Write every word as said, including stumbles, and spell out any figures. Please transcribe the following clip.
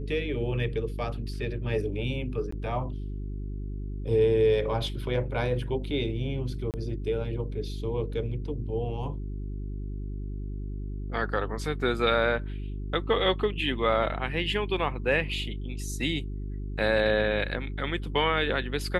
interior, né? Pelo fato de serem mais limpas e tal. É, eu acho que foi a praia de Coqueirinhos que eu visitei lá em João Pessoa, que é muito bom, ó. Ah, cara, com certeza. É, é o que, eu é o que eu digo, a, a região do Nordeste em si é, é, é muito bom a, a diversificação.